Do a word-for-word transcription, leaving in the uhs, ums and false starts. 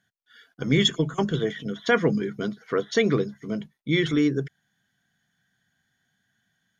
A musical composition of several movements for a single instrument, usually the